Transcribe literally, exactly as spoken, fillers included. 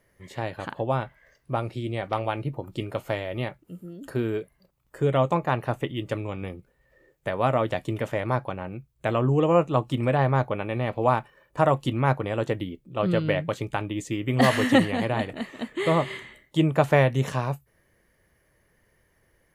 ใช่ครับเพราะว่าบางทีเนี่ยบางวันที่ผมกินกาแฟเนี่ยคือคือเราต้องการคาเฟอีนจำนวนหนึ่งแต่ว่าเราอยากกินกาแฟมากกว่านั้นแต่เรารู้แล้วว่าเรากินไม่ได้มากกว่านั้นแน่ๆเพราะว่าถ้าเรากินมากกว่านี้เราจะดีดเราจะแบกวอชิงตันดีซีวิ่งรอบเวอร์จิเนียให้ได้เนี่ยก็กินกาแฟดีคราฟ